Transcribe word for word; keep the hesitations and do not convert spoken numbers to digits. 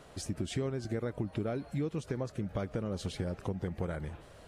instituciones, guerra cultural y otros temas que impactan a la sociedad contemporánea.